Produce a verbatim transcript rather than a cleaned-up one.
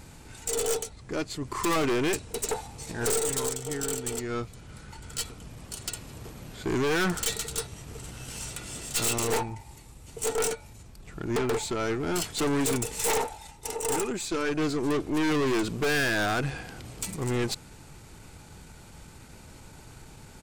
It's got some crud in it. Here, you know, in here in the, uh, see there? Um, try the other side. Well, for some reason, the other side doesn't look nearly as bad. I mean, it's